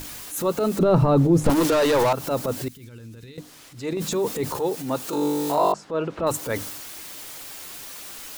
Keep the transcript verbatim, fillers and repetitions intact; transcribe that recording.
ಸ್ವತಂತ್ರ ಹಾಗೂ ಸಮುದಾಯ ವಾರ್ತಾ ಪತ್ರಿಕೆಗಳೆಂದರೆ ಜೆರಿಚೋ ಎಖೋ ಮತ್ತು ಆಕ್ಸ್ಫರ್ಡ್ ಪ್ರಾಸ್ಪೆಕ್ಟ್.